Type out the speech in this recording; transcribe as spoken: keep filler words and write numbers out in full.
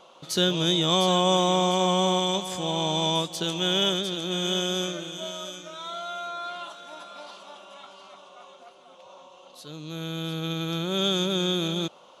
فاطمه یا فاطمه فاطمه